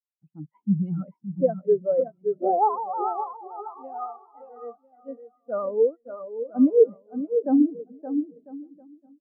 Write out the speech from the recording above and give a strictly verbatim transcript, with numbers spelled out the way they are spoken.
You know, it's yeah. just like, just like, yeah. It's just so, so amazing, amazing, amazing, so amazing, so amazing, so amazing.